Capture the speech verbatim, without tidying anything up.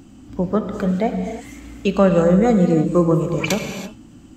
부분? 근데 이걸 열면 이게 윗부분이 되죠?